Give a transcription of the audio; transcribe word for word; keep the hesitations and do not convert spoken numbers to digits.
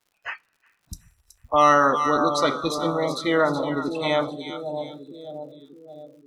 are what looks like piston rings here on the end of the cam.